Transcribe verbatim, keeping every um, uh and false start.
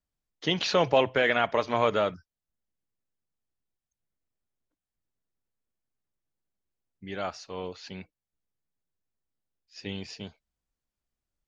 Quem que São Paulo pega na próxima rodada? Mirassol, sim. Sim, sim.